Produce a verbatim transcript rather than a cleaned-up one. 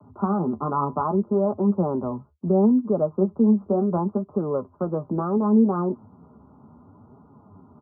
Time on our body care and candles. Then get a fifteen stem bunch of tulips for just nine ninety-nine.